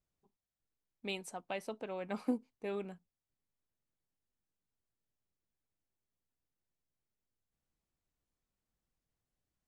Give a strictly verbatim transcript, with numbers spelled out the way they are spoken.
Mensa para eso, pero bueno, de una.